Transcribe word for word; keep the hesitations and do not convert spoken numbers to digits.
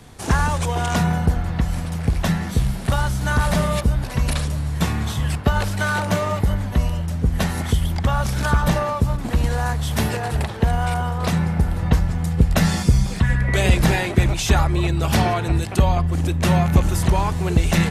Shot me in the heart in the dark with the dark of the spark when they hit.